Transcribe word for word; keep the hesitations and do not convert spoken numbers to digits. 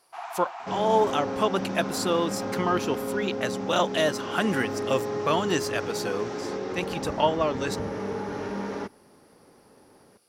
For all our public episodes, commercial free, as well as hundreds of bonus episodes, thank you to all our listeners.